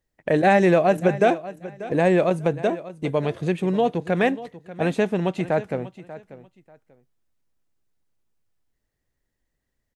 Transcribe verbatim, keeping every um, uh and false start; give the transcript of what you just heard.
الاهلي لو اثبت ده الاهلي لو اثبت ده يبقى ما يتخصمش من نقط، وكمان انا شايف ان الماتش يتعاد كمان.